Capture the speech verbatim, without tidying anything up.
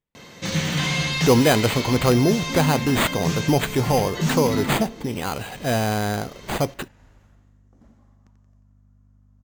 De länder som kommer ta emot det här biståndet måste ju ha förutsättningar. Eh, så att